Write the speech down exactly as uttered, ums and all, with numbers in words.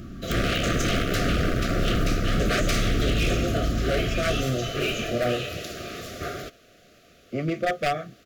Por ahí. Y mi papá